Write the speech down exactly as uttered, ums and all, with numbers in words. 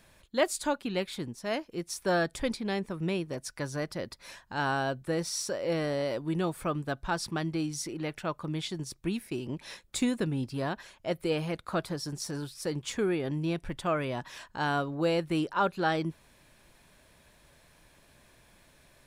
Let's talk elections. Eh? It's the twenty-ninth of May that's gazetted. Uh, this, uh, we know from the past Monday's Electoral Commission's briefing to the media at their headquarters in Centurion near Pretoria, uh, where they outlined